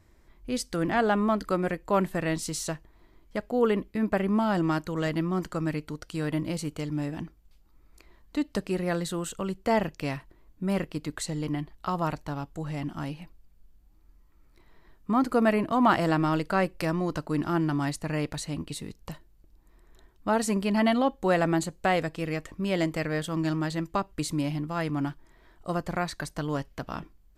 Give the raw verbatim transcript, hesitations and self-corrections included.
Istuin L M Montgomery-konferenssissa ja kuulin ympäri maailmaa tulleiden Montgomery-tutkijoiden esitelmöivän. Tyttökirjallisuus oli tärkeä, merkityksellinen, avartava puheenaihe. Montgomeryn oma elämä oli kaikkea muuta kuin annamaista reipashenkisyyttä. Varsinkin hänen loppuelämänsä päiväkirjat mielenterveysongelmaisen pappismiehen vaimona ovat raskasta luettavaa.